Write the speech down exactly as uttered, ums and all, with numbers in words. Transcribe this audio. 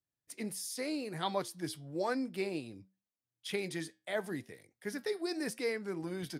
It's insane how much this one game changes everything. Because if they win this game, then lose to